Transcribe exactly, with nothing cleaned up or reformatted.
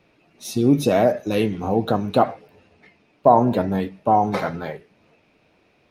小姐你唔好咁急，幫緊你幫緊你